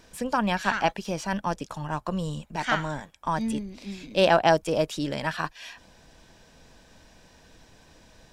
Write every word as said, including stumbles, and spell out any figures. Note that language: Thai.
ซึ่งตอนนี้ค่ะแอปพลิเคชัน Audit ของเราก็มีแบบประเมิน Audit เอ แอล แอล จี ไอ ที เลยนะคะ